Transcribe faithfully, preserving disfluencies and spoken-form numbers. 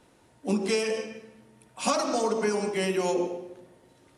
उनके हर मोड़ पे उनके जो